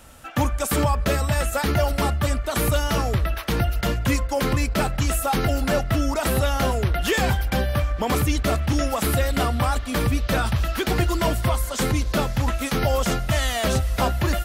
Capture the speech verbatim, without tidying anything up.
Porque a sua beleza é uma tentação que complica, atiça o meu coração. Yeah! Mamacita, tua cena marca e fica. Vem comigo, não faças fita, porque hoje